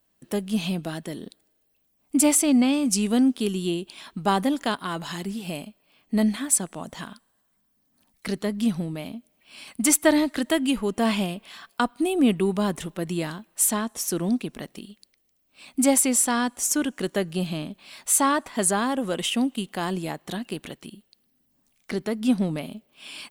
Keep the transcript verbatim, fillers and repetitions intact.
कृतज्ञ हैं बादल। जैसे नए जीवन के लिए बादल का आभारी है नन्हा सा पौधा। कृतज्ञ हूं मैं, जिस तरह कृतज्ञ होता है अपने में डूबा ध्रुपदिया सात सुरों के प्रति। जैसे सात सुर कृतज्ञ हैं सात हजार वर्षों की काल यात्रा के प्रति। कृतज्ञ हूं मैं,